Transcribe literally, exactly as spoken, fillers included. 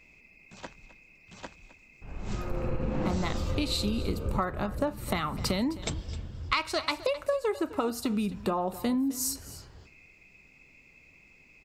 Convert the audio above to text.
And that fishy is part of the fountain. Actually, I think those are supposed to be dolphins.